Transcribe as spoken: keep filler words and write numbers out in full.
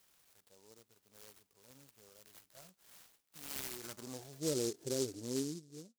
favore perché non hi hagi problemes d'horaris i tal. I la prima sessió serà a les nou i mitja.